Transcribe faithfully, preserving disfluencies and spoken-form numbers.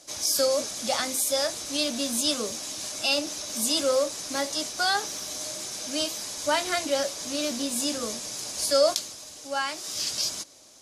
So the answer will be zero. And zero multiple with one hundred will be zero. So one